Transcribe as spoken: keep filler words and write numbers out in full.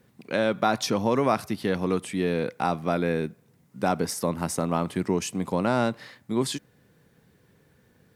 بچه ها رو وقتی که حالا توی اول دبستان هستن و همینطوری رشد میکنن میگفت